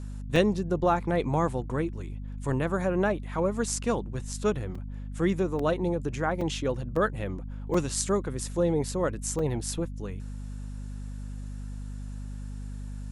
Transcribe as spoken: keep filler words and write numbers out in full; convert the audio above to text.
Then did the Black Knight marvel greatly, for never had a knight, however skilled, withstood him, for either the lightning of the dragon shield had burnt him, or the stroke of his flaming sword had slain him swiftly.